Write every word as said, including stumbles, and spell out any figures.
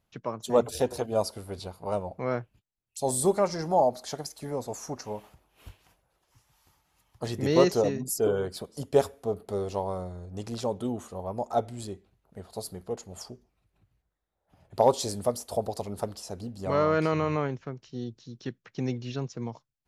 Tu parles Tu vois bien. très très bien ce que je veux dire, vraiment. Ouais. Sans aucun jugement, hein, parce que chacun fait ce qu'il veut, on s'en fout, tu vois. Moi, j'ai des Mais potes euh, à c'est. Nice, euh, qui sont hyper pop, euh, genre euh, négligents de ouf, genre vraiment abusés. Mais pourtant, c'est mes potes, je m'en fous. Et par contre, chez une femme, c'est trop important. Genre une femme qui s'habille Ouais, bien, ouais, non, non, qui. non, une femme qui, qui, qui est, qui est négligente, c'est mort.